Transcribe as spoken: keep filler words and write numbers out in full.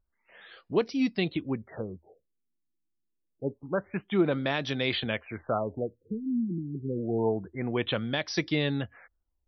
What do you think it would take? Like, let's just do an imagination exercise. Like, can you imagine a world in which a Mexican